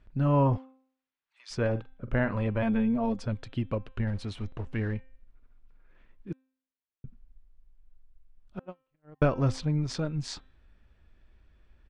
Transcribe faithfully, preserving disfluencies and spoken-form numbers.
No, he said, apparently abandoning all attempt to keep up appearances with Porphyry. I don't care about lessening the sentence.